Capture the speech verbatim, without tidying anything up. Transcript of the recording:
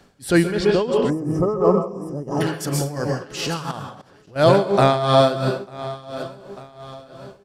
So you missed those three. You've heard them. I need some more shop. Well, uh, uh,